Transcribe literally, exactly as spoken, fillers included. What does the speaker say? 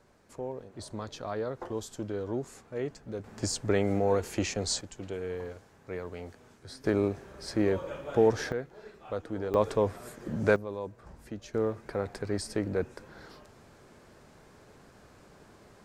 four is much higher, close to the roof height, that this brings more efficiency to the rear wing. You still see a Porsche, but with a lot of developed feature characteristic that